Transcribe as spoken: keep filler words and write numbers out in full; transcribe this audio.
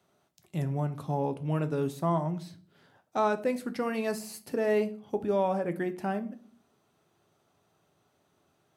and one called One of Those Songs. Uh, thanks for joining us today. Hope you all had a great time.